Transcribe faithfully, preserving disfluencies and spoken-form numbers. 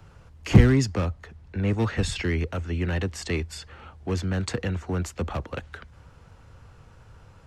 Carey's book, Naval History of the United States, was meant to influence the public.